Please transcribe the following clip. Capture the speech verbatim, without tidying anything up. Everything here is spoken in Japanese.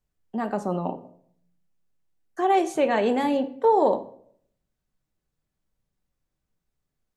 なんかその、彼氏がいないと、